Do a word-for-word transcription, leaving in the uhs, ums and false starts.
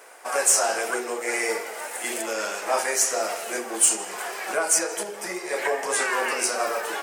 Apprezzare quello che è il, la festa del Buzzuni. Grazie a tutti e buon proseguimento di serata a tutti.